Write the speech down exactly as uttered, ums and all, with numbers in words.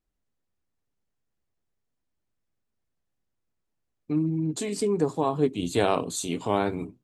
嗯，最近的话会比较喜欢。